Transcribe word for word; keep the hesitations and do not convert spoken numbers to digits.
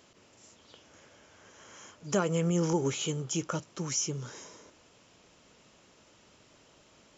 даня милохин дико тусим